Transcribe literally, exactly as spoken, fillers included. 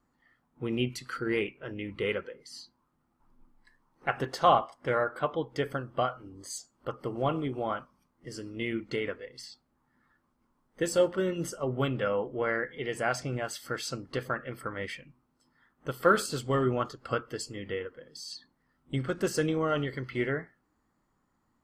we need to create a new database. At the top, there are a couple different buttons, but the one we want is a new database. This opens a window where it is asking us for some different information. The first is where we want to put this new database. You can put this anywhere on your computer.